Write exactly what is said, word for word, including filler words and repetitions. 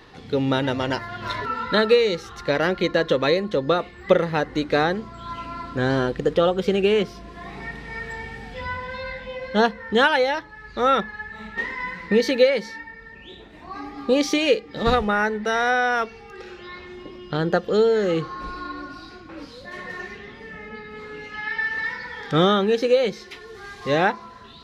kemana-mana. Nah guys, sekarang kita cobain, coba perhatikan. Nah, kita colok ke sini guys. Nah, nyala ya. Oh, ngisi guys, ngisi. Wah, oh, mantap, mantap, euy. Oh, ngisi guys, ya.